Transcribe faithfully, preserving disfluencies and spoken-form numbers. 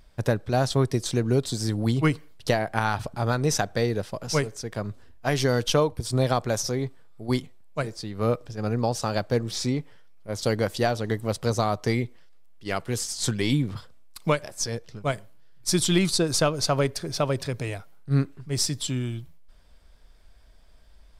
à telle place, ouais, t'es-tu libre là? Tu dis oui. Oui. Puis qu'à à, à un moment donné, ça paye de faire ça. Oui. Tu sais, comme, hey, j'ai un choke, peux-tu venir remplacer? Oui. Oui. Tu y vas. Puis à un moment donné, le monde s'en rappelle aussi. C'est un gars fiable, c'est un gars qui va se présenter. Puis en plus, si tu livres, oui. That's it. Oui. Si tu livres, ça, ça, ça, va être, ça va être très payant. Mm. Mais si tu.